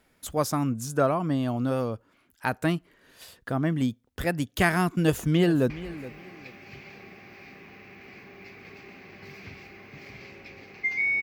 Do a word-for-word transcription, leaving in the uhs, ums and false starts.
soixante-dix dollars, mais on a atteint quand même les près des quarante-neuf mille.